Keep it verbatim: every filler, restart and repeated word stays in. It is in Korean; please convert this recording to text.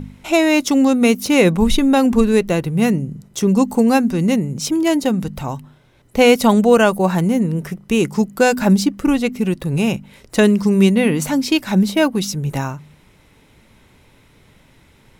해외 중문 매체 보신방 보도에 따르면 중국 공안부는 십 년 전부터 대정보라고 하는 극비 국가 감시 프로젝트를 통해 전 국민을 상시 감시하고 있습니다.